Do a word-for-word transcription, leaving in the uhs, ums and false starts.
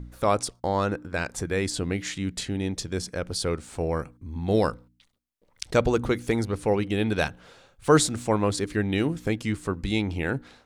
thoughts on that today, so make sure you tune into this episode for more. A couple of quick things before we get into that. First and foremost, if you're new, thank you for being here.